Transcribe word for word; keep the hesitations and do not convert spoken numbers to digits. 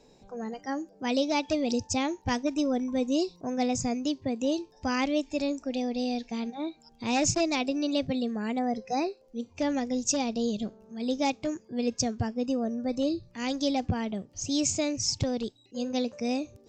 வணக்கம். வழிகாட்டு வெளிச்சம் பகுதி ஒன்பது. உங்களை சந்திப்பதில் பார்வை திறன் குறைவுடையவருக்கான அரசு நடுநிலைப்பள்ளி மாணவர்கள் மிக்க மகிழ்ச்சி அடையிறோம். வழிகாட்டும் வெளிச்சம் பகுதி ஒன்பதில் ஆங்கில பாடம் சீசன் ஸ்டோரி. எங்களுக்கு